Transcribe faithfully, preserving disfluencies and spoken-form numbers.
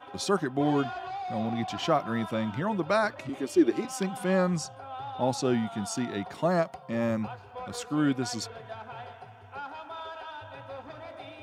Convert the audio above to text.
the circuit board. Don't want to get you shot or anything. Here on the back, you can see the heatsink fins. Also, you can see a clamp and a screw. This is